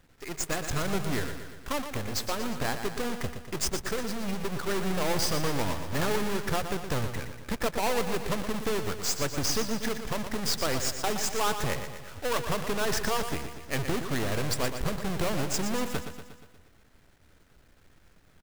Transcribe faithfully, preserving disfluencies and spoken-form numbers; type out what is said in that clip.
It's that time of year. Pumpkin is finally back at Dunkin'. It's the cozy you've been craving all summer long. Now in your cup at Dunkin'. Pick up all of your pumpkin favorites, like the signature pumpkin spice iced latte, or a pumpkin iced coffee, and bakery items like pumpkin donuts and muffins.